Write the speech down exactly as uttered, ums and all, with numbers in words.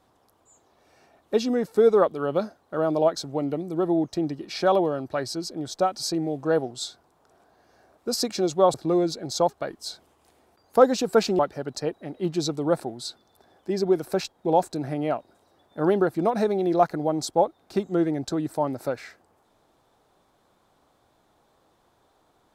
As you move further up the river, around the likes of Wyndham, the river will tend to get shallower in places and you'll start to see more gravels. This section is well with lures and soft baits. Focus your fishing type habitat and edges of the riffles. These are where the fish will often hang out. And remember, if you're not having any luck in one spot, keep moving until you find the fish.